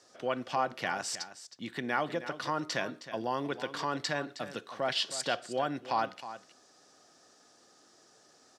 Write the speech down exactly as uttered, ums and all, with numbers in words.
One podcast, you can now get the content along with the content of the Crush Step One podcast.